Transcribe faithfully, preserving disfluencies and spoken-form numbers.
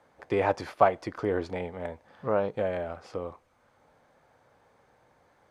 they had to fight to clear his name, and right, yeah, yeah. So